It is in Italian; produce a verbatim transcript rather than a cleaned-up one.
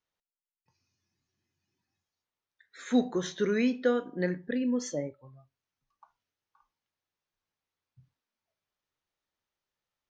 Fu costruito nel primo secolo.